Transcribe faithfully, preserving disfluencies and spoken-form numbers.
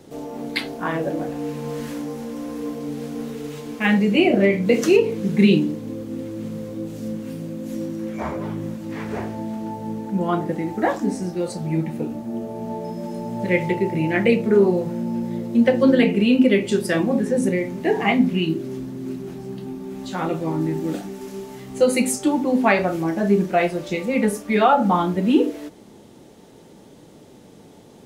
అదనమాట. అండ్ ఇది రెడ్ కి గ్రీన్ బాగుంది కదా ఇది కూడా. This is also beautiful. Red కి గ్రీన్ అంటే ఇప్పుడు ఇంతకు ముందు లైక్ గ్రీన్ కి రెడ్ చూసాము. This is red and green. చాలా బాగుంది ఇది కూడా. So six two two five అనమాట దీని ప్రైస్ వచ్చేసి. It is pure bandhani